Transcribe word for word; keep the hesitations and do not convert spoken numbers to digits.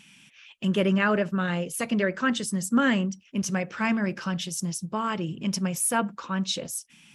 and getting out of my secondary consciousness mind into my primary consciousness body, into my subconscious.